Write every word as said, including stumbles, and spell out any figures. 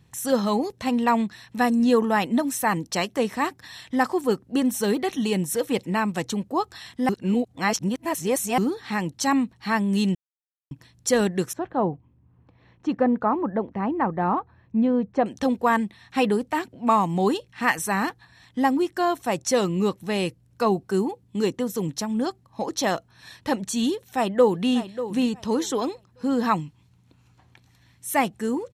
dưa hấu, thanh long và nhiều loại nông sản trái cây khác, là khu vực biên giới đất liền giữa Việt Nam và Trung Quốc, là nụ ngái hàng trăm, hàng nghìn chờ được xuất khẩu. Chỉ cần có một động thái nào đó như chậm thông quan hay đối tác bỏ mối, hạ giá là nguy cơ phải trở ngược về cầu cứu người tiêu dùng trong nước hỗ trợ, thậm chí phải đổ đi vì thối rỗng, hư hỏng. Giải cứu